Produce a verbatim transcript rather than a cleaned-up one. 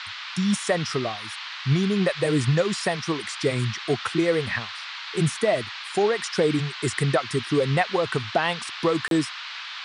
Decentralized, meaning that there is no central exchange or clearinghouse. Instead, Forex trading is conducted through a network of banks, brokers,